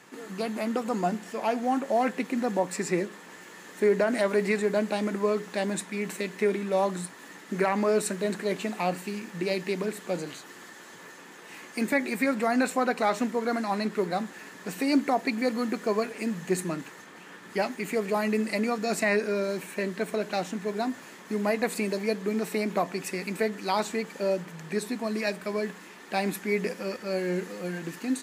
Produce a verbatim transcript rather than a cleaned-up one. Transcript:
get the end of the month. So I want all tick in the boxes here. So you've done averages, you've done time at work, time and speed, set theory, logs, grammar, sentence correction, R C, D I tables, puzzles. In fact, if you have joined us for the classroom program and online program, the same topic we are going to cover in this month. Yeah, if you have joined in any of the uh, center for the classroom program, you might have seen that we are doing the same topics here. In fact, last week, uh, this week only I've covered time, speed, uh, uh, uh, distance.